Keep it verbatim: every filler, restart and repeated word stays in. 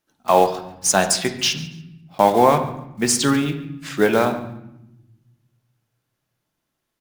Auch Science Fiction, Horror, Mystery, Thriller